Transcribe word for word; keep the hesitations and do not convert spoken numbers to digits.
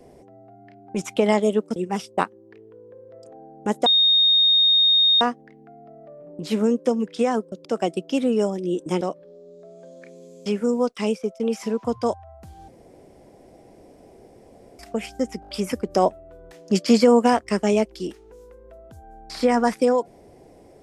見つけられることがありました。また自分と向き合うことができるようになる。自分を大切にすること、少しずつ気づくと日常が輝き、幸せを